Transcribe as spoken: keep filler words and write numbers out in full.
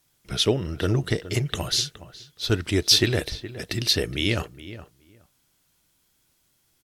Personen, der nu kan ændres, så det bliver tilladt at deltage mere.